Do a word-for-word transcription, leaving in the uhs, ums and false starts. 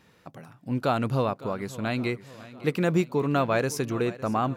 पड़ा। उनका अनुभव आपको आगे सुनाएंगे, लेकिन अभी कोरोना वायरस से जुड़े तमाम